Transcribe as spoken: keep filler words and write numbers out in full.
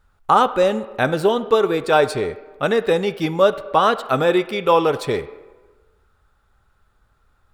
આ pen Amazon પર વેચાય છે અને તેની કિંમત પાંચ અમેરિકી ડોલર છે.